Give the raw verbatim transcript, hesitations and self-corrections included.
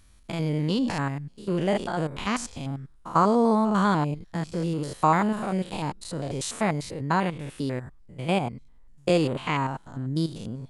and in the meantime, he would let the other pass him all along behind until he was far enough from the camp so that his friends could not interfere. Then they would have a meeting.